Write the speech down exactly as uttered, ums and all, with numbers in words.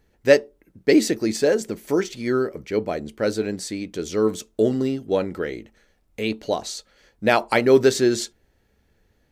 that basically says the first year of Joe Biden's presidency deserves only one grade, A plus. Now, I know this is